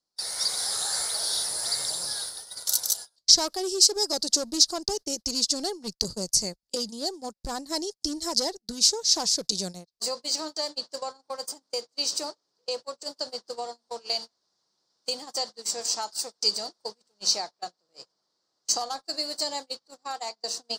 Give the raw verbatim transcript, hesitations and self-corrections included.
সরকারি হিসেবে গত চব্বিশ ঘন্টায় তেত্রিশ জনের মৃত্যু হয়েছে। এই নিয়ে মোট প্রাণহানি তিন হাজার দুইশো সাতষট্টি জনের। চব্বিশ ঘন্টায় মৃত্যুবরণ করেছেন তেত্রিশ জন। এ পর্যন্ত মৃত্যুবরণ করলেন তিন হাজার দুইশো সাতষট্টি জন কোভিড উনিশে আক্রান্ত হয়ে। শনাক্ত বিবেচনায় মৃত্যুর হার এক দশমিক